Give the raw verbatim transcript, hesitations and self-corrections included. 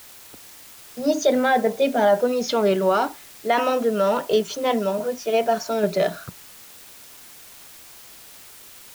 Initialement adopté par la commission des lois, l'amendement est finalement retiré par son auteur.